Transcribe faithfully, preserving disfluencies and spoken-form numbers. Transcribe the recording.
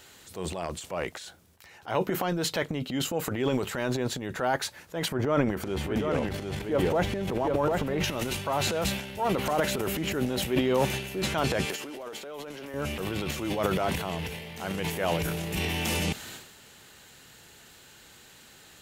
those loud spikes. I hope you find this technique useful for dealing with transients in your tracks. Thanks for joining me for this video. Joining me for this video. If you have questions or want more information on this process or on the products that are featured in this video, please contact your Sweetwater sales engineer or visit sweetwater dot com. I'm Mitch Gallagher.